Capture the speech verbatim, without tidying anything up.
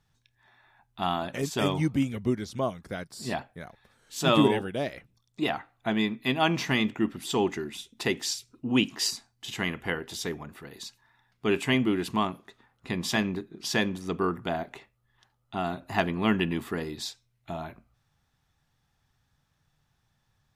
Uh, and, so, and you being a Buddhist monk, that's, yeah. you know, so, you do it every day. Yeah. I mean, an untrained group of soldiers takes weeks to train a parrot to say one phrase. But a trained Buddhist monk can send send the bird back, uh, having learned a new phrase, uh,